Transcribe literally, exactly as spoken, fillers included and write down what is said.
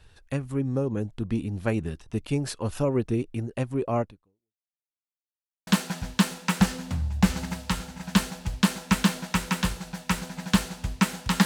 every moment to be invaded. The king's authority in every article.